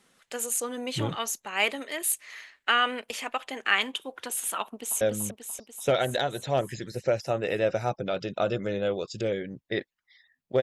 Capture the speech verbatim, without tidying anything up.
Dass es so 'ne Mischung Ne? aus beidem ist. Ähm, ich habe auch den Eindruck, dass es auch 'n bisschen Um, bisschen bisschen bisschen so and at the time, 'cause it was the first time that it ever happened, I didn't I didn't really know what to do, and it